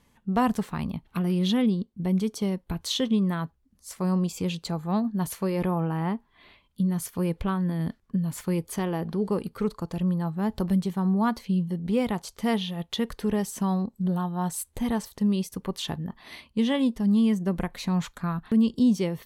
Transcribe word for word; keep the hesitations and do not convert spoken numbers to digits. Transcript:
Bardzo fajnie, ale jeżeli będziecie patrzyli na swoją misję życiową, na swoje role i na swoje plany, na swoje cele długo- i krótkoterminowe, to będzie Wam łatwiej wybierać te rzeczy, które są dla Was teraz w tym miejscu potrzebne. Jeżeli to nie jest dobra książka, to nie idzie w